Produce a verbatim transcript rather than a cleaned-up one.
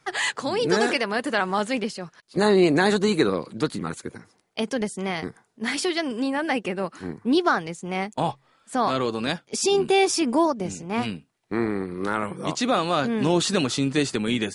婚姻届で迷ってたらまずいでしょ。ちなみに内緒でいいけど、どっちに丸つけたの？えっとですね、うん、内緒じゃになんないけど、うん、にばんですね。あ、そう。なるほどね。心停止後ですね。うん、うんうん、なるほど。いちばんは脳死でも心停止でもいいです